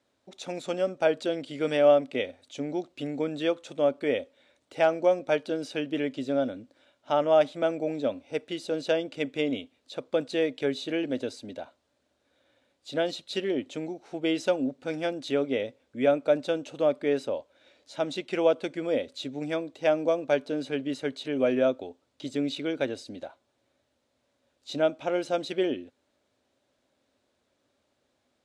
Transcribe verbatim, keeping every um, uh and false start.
청소년 발전 기금회와 함께 중국 빈곤지역 초등학교에 태양광 발전 설비를 기증하는 한화희망공정 해피선샤인 캠페인이 첫 번째 결실을 맺었습니다. 지난 십칠일 중국 후베이성 우평현 지역의 위안간천 초등학교에서 삼십 킬로와트 규모의 지붕형 태양광 발전 설비 설치를 완료하고 기증식을 가졌습니다. 지난 팔월 삼십일